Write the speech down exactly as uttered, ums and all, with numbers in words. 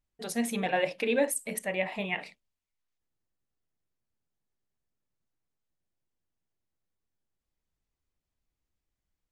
Entonces, si me la describes, estaría genial.